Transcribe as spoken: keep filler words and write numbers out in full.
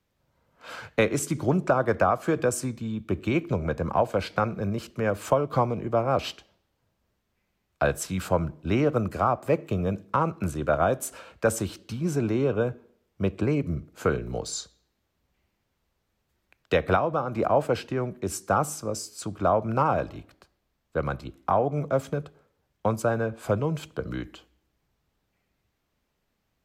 Er ist die Grundlage dafür, dass sie die Begegnung mit dem Auferstandenen nicht mehr vollkommen überrascht. Als sie vom leeren Grab weggingen, ahnten sie bereits, dass sich diese Leere mit Leben füllen muss. Der Glaube an die Auferstehung ist das, was zu glauben nahe liegt, wenn man die Augen öffnet und seine Vernunft bemüht.